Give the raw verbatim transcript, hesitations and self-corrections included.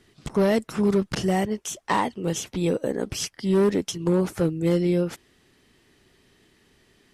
Spread through the planet's atmosphere and obscured its more familiar